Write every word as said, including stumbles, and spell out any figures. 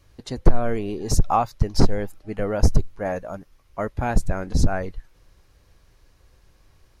Cacciatore is often served with a rustic bread or pasta on the side.